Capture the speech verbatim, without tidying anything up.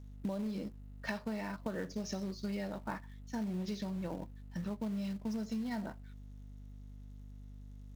模拟开会啊，或者做小组作业的话，像你们这种有很多过年工作经验的，